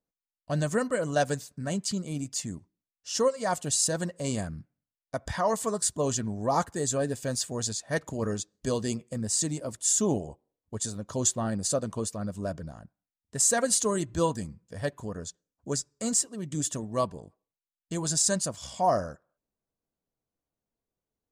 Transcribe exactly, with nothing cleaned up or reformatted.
On November eleventh, nineteen eighty-two, shortly after seven a m, a powerful explosion rocked the Israeli Defense Forces headquarters building in the city of Tzur, which is on the coastline, the southern coastline of Lebanon. The seven-story building, the headquarters, was instantly reduced to rubble. It was a sense of horror